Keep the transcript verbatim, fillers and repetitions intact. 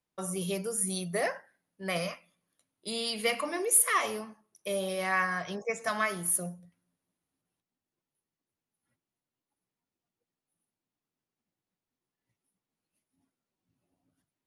dose reduzida, né? E ver como eu me saio é, a- em questão a isso.